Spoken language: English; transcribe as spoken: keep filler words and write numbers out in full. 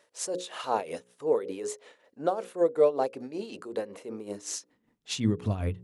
Such high authority is not for a girl like me, good Anthemius, she replied.